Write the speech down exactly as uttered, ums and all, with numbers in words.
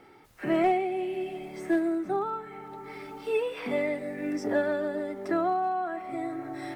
Praise the Lord, ye heavens adore him.